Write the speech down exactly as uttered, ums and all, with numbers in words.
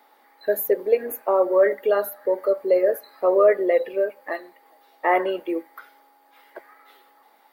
Her siblings are world-class poker players Howard Lederer and Annie Duke.